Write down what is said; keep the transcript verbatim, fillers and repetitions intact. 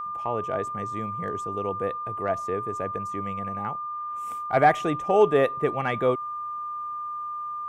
Apologize, my zoom here is a little bit aggressive as I've been zooming in and out. I've actually told it that when I go